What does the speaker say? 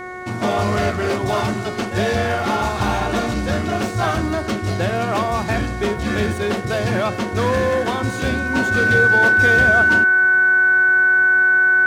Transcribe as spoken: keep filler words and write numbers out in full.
For everyone, there are islands in the sun. There are happy faces there. No one seems to give or care.